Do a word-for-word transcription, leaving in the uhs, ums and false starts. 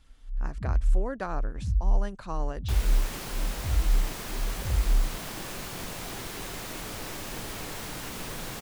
I've got four daughters, all in college.